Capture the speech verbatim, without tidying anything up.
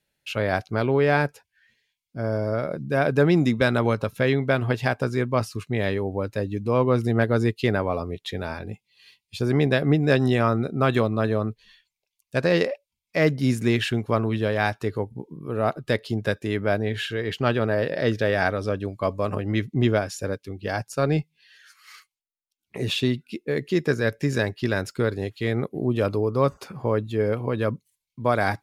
saját melóját, de, de mindig benne volt a fejünkben, hogy hát azért basszus, milyen jó volt együtt dolgozni, meg azért kéne valamit csinálni. És azért minden, mindannyian nagyon-nagyon, tehát egy, egy ízlésünk van úgy a játékok tekintetében, és, és nagyon egyre jár az agyunk abban, hogy mi, mivel szeretünk játszani. És így kétezer-tizenkilenc környékén úgy adódott, hogy, hogy a barát